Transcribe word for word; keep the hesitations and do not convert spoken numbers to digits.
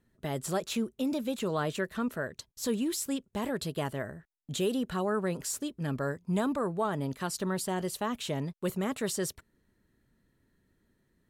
Beds let you individualize your comfort, so you sleep better together. J D Power ranks Sleep Number number one in customer satisfaction with mattresses.